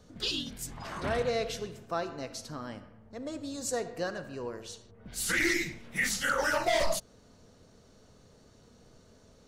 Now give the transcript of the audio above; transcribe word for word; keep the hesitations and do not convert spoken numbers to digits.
Beats! Try to actually fight next time. And maybe use that gun of yours. See? He's nearly a monster!